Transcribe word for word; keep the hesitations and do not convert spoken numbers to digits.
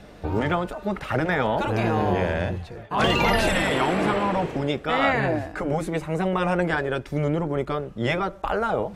우리랑은 조금 다르네요. 그러게요. 예. 아니 확실히 영상으로 보니까 네. 그 모습이 상상만 하는 게 아니라 두 눈으로 보니까 이해가 빨라요.